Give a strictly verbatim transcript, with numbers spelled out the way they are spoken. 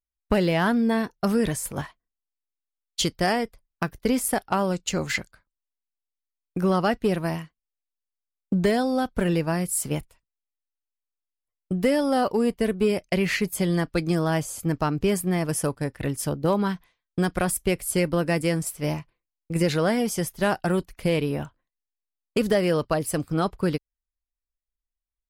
Полианна выросла. Читает актриса Алла Човжик. Глава первая. Делла проливает свет. Делла Уитерби решительно поднялась на помпезное высокое крыльцо дома на проспекте Благоденствия, где жила ее сестра Рут Керрио, и вдавила пальцем кнопку